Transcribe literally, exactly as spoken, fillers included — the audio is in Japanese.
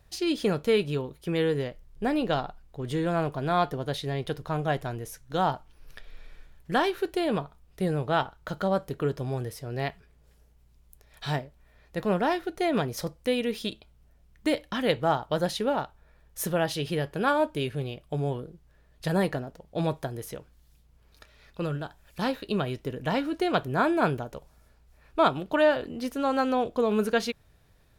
しい日の定義を決めるで何がこう重要なのかなって私なりにちょっと考えたんですが、ライフテーマっていうのが関わってくると思うんですよね。はい。で、このライフテーマに沿っている日であれば、私は素晴らしい日だったなっていうふうに思うんじゃないかなと思ったんですよ。この ラ, ライフ今言ってるライフテーマって何なんだと。まあこれは実の名のこの難しい